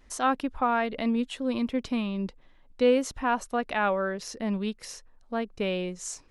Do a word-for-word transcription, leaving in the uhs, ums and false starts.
Occupied and mutually entertained, days passed like hours and weeks like days.